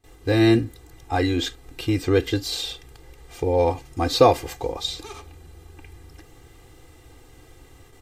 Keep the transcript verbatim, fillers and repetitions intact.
Then I use Keith Richards for myself, of course.